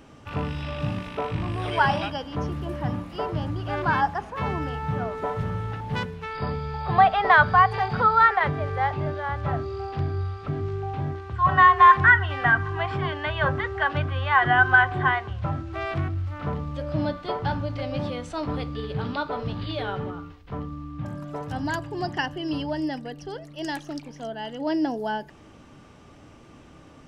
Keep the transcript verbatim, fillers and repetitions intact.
Mun waye gari cikin hantsi mai ni'ima a ƙasar mai kyau. Kuma ina fatan kowa na jin daɗin ranar. Sunana Amina kuma shirin na yau duk game da yara mata ne. Da kuma duk abu da muke son faɗi amma ba mu iya ba. Amma kuma kafin mu yi wannan batun ina son ku saurari wannan waƙa.